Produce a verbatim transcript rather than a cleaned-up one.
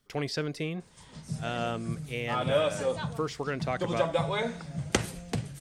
twenty seventeen. Um, and uh, first we're going to talk about